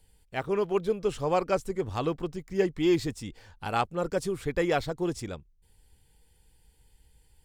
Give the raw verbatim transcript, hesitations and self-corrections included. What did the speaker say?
এখনও পর্যন্ত সবার কাছ থেকে ভালো প্রতিক্রিয়াই পেয়ে এসেছি আর আপনার কাছেও সেটাই আশা করেছিলাম।